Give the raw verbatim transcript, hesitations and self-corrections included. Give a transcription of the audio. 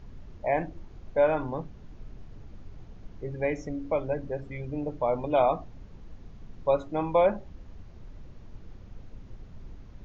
And term is very simple, like just using the formula. First number